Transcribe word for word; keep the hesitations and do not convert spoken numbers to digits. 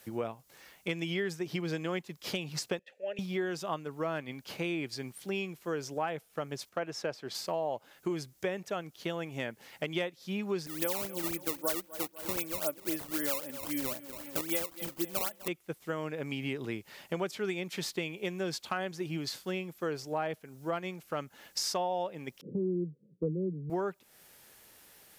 well. In the years that he was anointed king, he spent twenty years on the run in caves and fleeing for his life from his predecessor Saul, who was bent on killing him. And yet he was knowingly the rightful king of Israel and Judah. And yet he did not take the throne immediately. And what's really interesting, in those times that he was fleeing for his life and running from Saul in the cave, the Lord worked